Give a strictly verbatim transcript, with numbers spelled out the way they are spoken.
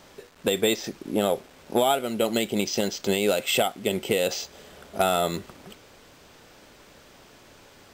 they basically, you know, a lot of them don't make any sense to me, like Shotgun Kiss. Um,